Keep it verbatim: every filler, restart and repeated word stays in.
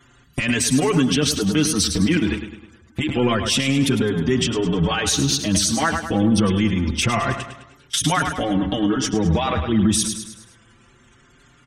And it's more than just the business community. People are chained to their digital devices, and smartphones are leading the charge. Smartphone owners robotically respond.